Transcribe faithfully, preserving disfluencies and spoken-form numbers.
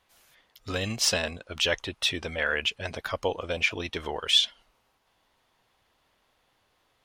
Lin Sen objected to the marriage and the couple eventually divorce.